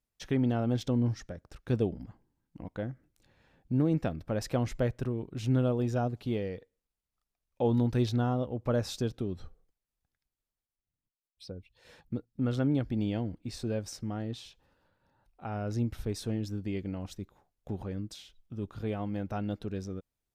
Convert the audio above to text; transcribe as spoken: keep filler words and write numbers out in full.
discriminadamente estão num espectro, cada uma, ok? No entanto, parece que há um espectro generalizado que é ou não tens nada ou pareces ter tudo. Percebes? Mas na minha opinião, isso deve-se mais às imperfeições de diagnóstico correntes do que realmente à natureza